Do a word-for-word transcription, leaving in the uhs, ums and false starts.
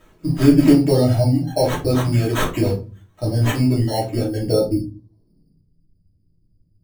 They begin to a hum of buzz near his club, commencing the knock and then derby.